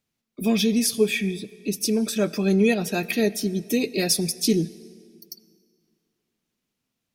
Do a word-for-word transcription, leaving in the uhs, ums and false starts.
Vangelis refuse, estimant que cela pourrait nuire à sa créativité et à son style.